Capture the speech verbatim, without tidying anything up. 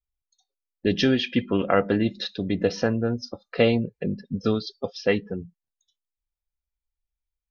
The Jewish people are believed to be descendants of Cain and thus of Satan.